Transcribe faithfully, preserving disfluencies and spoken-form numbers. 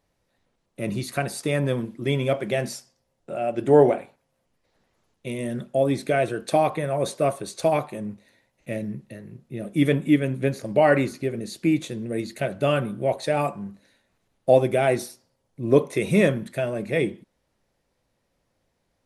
and he's kind of standing, leaning up against uh, the doorway. And all these guys are talking, all this stuff is talking, and and you know, even even Vince Lombardi's giving his speech, and when he's kind of done, he walks out, and all the guys look to him, kind of like, hey,